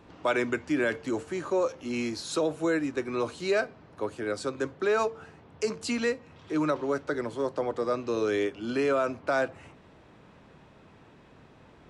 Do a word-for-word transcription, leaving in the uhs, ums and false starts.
para invertir en activos fijos y software y tecnología con generación de empleo en Chile es una propuesta que nosotros estamos tratando de levantar.